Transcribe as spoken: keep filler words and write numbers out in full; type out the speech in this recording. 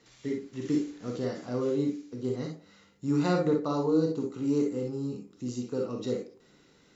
repeat okay I will read again eh you have the power to create any physical object